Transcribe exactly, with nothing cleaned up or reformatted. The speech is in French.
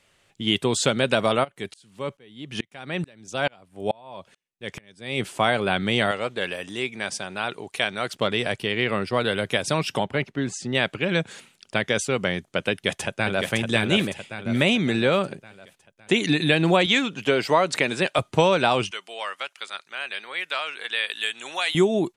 il est au sommet de la valeur que tu vas payer. Puis j'ai quand même de la misère à voir le Canadien faire la meilleure offre de la Ligue nationale au Canucks pour aller acquérir un joueur de location. Je comprends qu'il peut le signer après, là. Tant qu'à ça, ben peut-être que tu attends la fin de l'année, mais même là, le, le noyau de joueurs du Canadien n'a pas l'âge de Bo Horvat présentement. Le noyau, d'âge, le, le noyau